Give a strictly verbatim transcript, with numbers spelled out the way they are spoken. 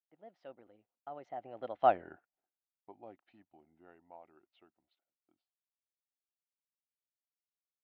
They live soberly, always having a little fun. Fire, but like people in very moderate circumstances.